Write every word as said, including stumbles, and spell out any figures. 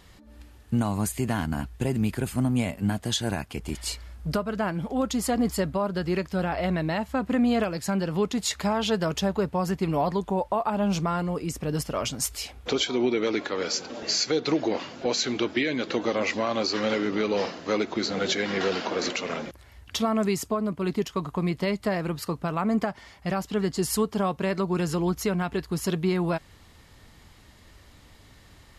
Novosti dana. Pred mikrofonom je Nataša Raketić. Dobar dan. Uoči sednice borda direktora M M F-a, premijer Aleksandar Vučić kaže da očekuje pozitivnu odluku o aranžmanu iz predostrožnosti. To će da bude velika vest. Sve drugo, osim dobijanja tog aranžmana, za mene bi bilo veliko iznenađenje i veliko razočaranje. Članovi Spoljnopolitičkog komiteta Evropskog parlamenta raspravljaće sutra o predlogu rezolucije o napretku Srbije u